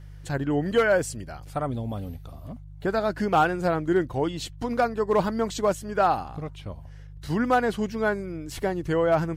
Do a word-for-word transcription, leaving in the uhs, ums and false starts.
자리를 옮겨야 했습니다. 사람이 너무 많이 오니까. 게다가 그 많은 사람들은 거의 십 분 간격으로 한 명씩 왔습니다. 그렇죠. 둘만의 소중한 시간이 되어야 하는